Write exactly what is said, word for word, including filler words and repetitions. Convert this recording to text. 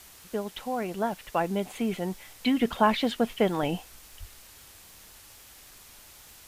Bill Torrey left by mid-season due to clashes with Finley.